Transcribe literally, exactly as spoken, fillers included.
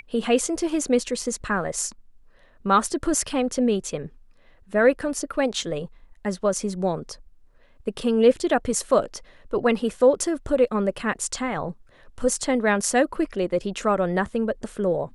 He hastened to his mistress's palace. Master Puss came to meet him, very consequentially, as was his wont. The king lifted up his foot, but when he thought to have put it on the cat's tail, Puss turned round so quickly that he trod on nothing but the floor.